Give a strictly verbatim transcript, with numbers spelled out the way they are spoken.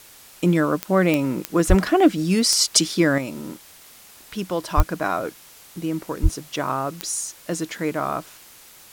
in your reporting was I'm kind of used to hearing people talk about the importance of jobs as a trade-off